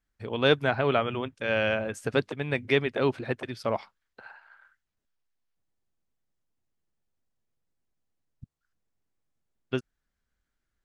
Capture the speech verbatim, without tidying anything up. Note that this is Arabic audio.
والله يا ابني هحاول اعمله، وانت استفدت منك جامد قوي في الحته دي بصراحه.